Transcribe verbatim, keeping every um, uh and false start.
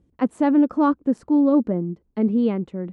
At seven o'clock the school opened, and he entered.